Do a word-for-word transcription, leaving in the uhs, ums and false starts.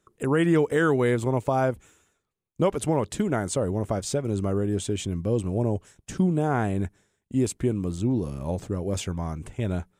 radio airwaves, one oh five. Nope, it's one oh two point nine. Sorry, one oh five point seven is my radio station in Bozeman. one oh two point nine E S P N Missoula, all throughout western Montana.